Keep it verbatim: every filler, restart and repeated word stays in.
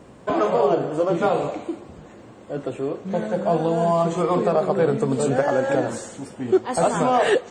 انت شو؟ تكتك الله شعور ترى خطير انت بتشدك على الكاس. اسمع